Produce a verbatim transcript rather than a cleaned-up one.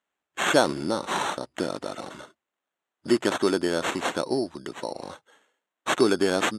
känna att döda dem. Vilka skulle deras sista ord vara? Skulle deras